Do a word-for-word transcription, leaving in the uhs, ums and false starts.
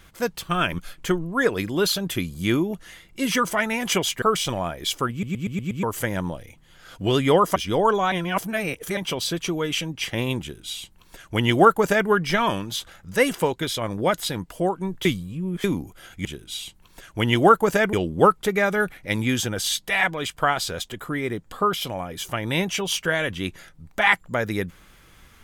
The time to really listen to you is your financial strategy personalized for you, your family. Will your your financial situation changes? When you work with Edward Jones, they focus on what's important to you. When you work with Edward, you'll work together and use an established process to create a personalized financial strategy backed by the